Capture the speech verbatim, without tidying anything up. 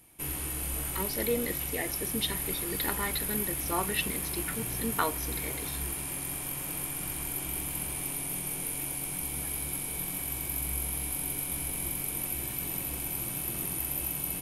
Außerdem ist sie als wissenschaftliche Mitarbeiterin des Sorbischen Instituts in Bautzen tätig.